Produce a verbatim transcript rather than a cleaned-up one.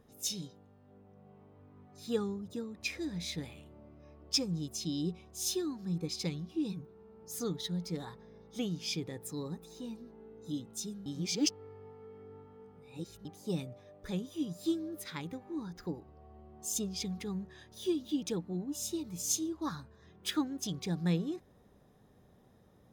记，悠悠澈水，正以其秀美的神韵，诉说着历史的昨天与今日。一片培育英才的沃土，心声中孕育着无限的希望，憧憬着美